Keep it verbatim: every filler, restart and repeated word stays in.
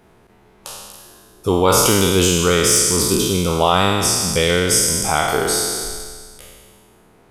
The Western Division race was between the Lions, Bears, and Packers.